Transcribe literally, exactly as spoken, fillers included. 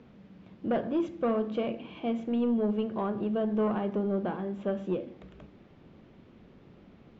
But this project has me moving on even though I don't know the answers yet.